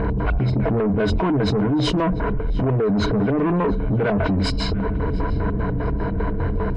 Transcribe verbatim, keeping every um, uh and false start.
Escuela Servicio puede descargarlo gratis.